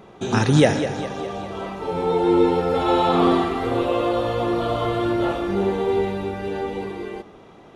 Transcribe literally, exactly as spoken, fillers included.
Maria.